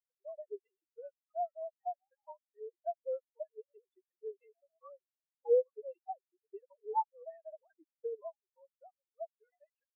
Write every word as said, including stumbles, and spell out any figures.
Not everything is good. No, no, that's the most news. That's there are plenty of things you can do in the world. Or really nice. You can be able to walk around. It might be too long to go something. Let's do nature.